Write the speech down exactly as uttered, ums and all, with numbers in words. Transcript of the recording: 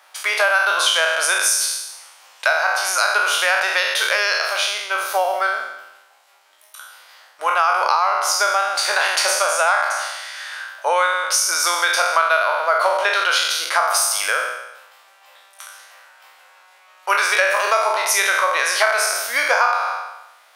später ein anderes Schwert besitzt, dann hat dieses andere Schwert eventuell verschiedene Formen. Monado Arts, wenn man wenn einem das was sagt. Und somit hat man dann auch mal komplett unterschiedliche Kampfstile. Und es wird einfach immer komplizierter und komplizierter. Also ich habe das Gefühl gehabt,